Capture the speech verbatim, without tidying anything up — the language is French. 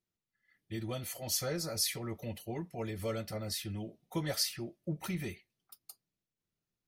Les douanes françaises assurent le contrôle pour les vols internationaux, commerciaux ou privés.